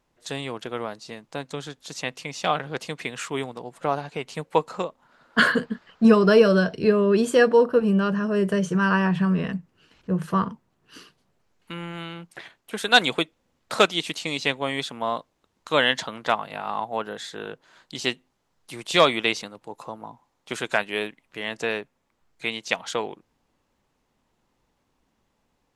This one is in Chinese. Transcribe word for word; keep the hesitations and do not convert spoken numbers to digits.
真有这个软件，但都是之前听相声和听评书用的，我不知道它还可以听播客。有的有的有一些播客频道，它会在喜马拉雅上面有放。嗯，就是那你会特地去听一些关于什么个人成长呀，或者是一些有教育类型的播客吗？就是感觉别人在给你讲授